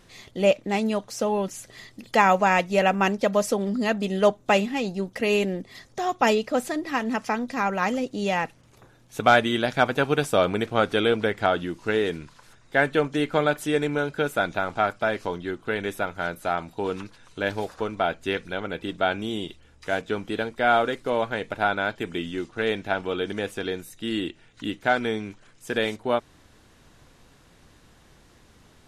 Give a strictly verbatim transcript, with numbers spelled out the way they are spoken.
และนายกโซลส์กล่าวว่าเยอรมันจะบ่ส่งเรือบินลบไปให้ยูเครนต่อไปขอเชิญท่านรับฟังข่าวรายละเอียดสบายดีและข้าพเจ้าพุทธศรมื้อนี้พอจะเริ่มด้วยข่าวยูเครนการโจมตีของรัสเซียในเมืองเคอร์ซันทางภาคใต้ของยูเครนได้สังหารสามคนและหกคนบาดเจ็บในวันอาทิตย์บานนี้การโจมตีดังกล่าวได้ก่อให้ประธานาธิบดียูเครนท่านโวโลดิเมียร์เซเลนสกีอีกครั้งหนึ่งแสดงความ